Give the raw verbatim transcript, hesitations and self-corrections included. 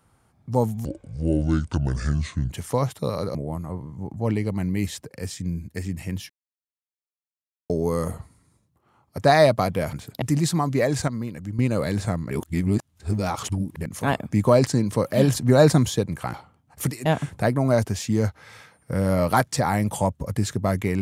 Hvor, hvor, hvor vægter man hensyn til fosteret og moren, og hvor, hvor lægger man mest af sin, af sin hensyn? Og, øh, og der er jeg bare der. Det er ligesom om vi alle sammen mener, vi mener jo alle sammen, at det jo hedder i den form. Vi går altid ind for, alle, vi vil alle sammen sætte en græn. Fordi ja. Der er ikke nogen af os, der siger øh, ret til egen krop, og det skal bare gælde